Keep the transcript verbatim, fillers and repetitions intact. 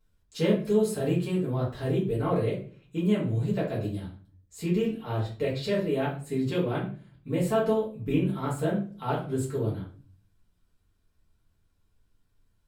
Chef ᱫᱚ ᱥᱟᱹᱨᱤᱜᱮ ᱱᱚᱶᱟ ᱛᱷᱟᱹᱨᱤ ᱵᱮᱱᱟᱣ ᱨᱮ ᱤᱧᱮ ᱢᱩᱦᱤᱛ ᱟᱠᱟᱫᱤᱧᱟᱹ ᱾ ᱥᱤᱰᱤᱞ ᱟᱨ ᱴᱮᱠᱥᱪᱟᱨ ᱨᱮᱭᱟᱜ ᱥᱤᱨᱡᱟᱹᱣᱟᱱ ᱢᱮᱥᱟ ᱫᱚ ᱵᱤᱱ ᱟᱸᱥ ᱟᱱ ᱟᱨ ᱨᱟᱹᱥᱠᱟᱹᱣᱟᱱᱟᱜ ᱾